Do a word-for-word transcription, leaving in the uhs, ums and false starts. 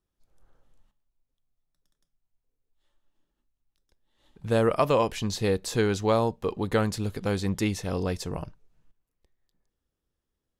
There are other options here too as well, but we're going to look at those in detail later on.